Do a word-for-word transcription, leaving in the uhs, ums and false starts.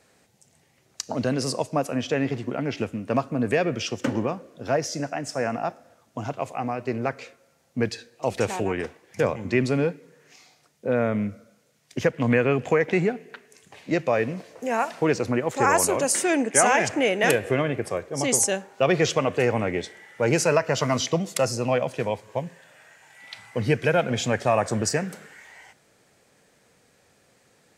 Und dann ist es oftmals an den Stellen nicht richtig gut angeschliffen. Da macht man eine Werbebeschriftung rüber, reißt die nach ein, zwei Jahren ab und hat auf einmal den Lack mit auf der Folie. Ja, in dem Sinne, ähm, ich habe noch mehrere Projekte hier. Ihr beiden, ja. Hol jetzt erstmal die Aufkleber runter. Hast du das Föhn gezeigt? Ja, nee, nee, ne? Nee, Föhn habe ich nicht gezeigt. Ja, siehste. Da bin ich gespannt, ob der hier runter geht. Weil hier ist der Lack ja schon ganz stumpf, da ist dieser neue Aufkleber aufgekommen. Und hier blättert nämlich schon der Klarlack so ein bisschen.